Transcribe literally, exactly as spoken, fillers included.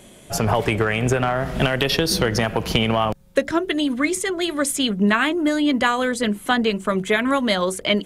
Some healthy grains in our in our dishes, for example, quinoa. The company recently received nine million dollars in funding from General Mills and